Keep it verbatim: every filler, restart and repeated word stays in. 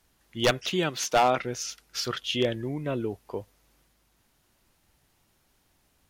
Jam ĉiam staris sur ĝia nuna loko.